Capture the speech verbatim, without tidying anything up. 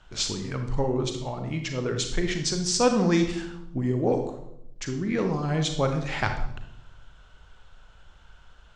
imposed on each other's patience, and suddenly we awoke to realize what had happened.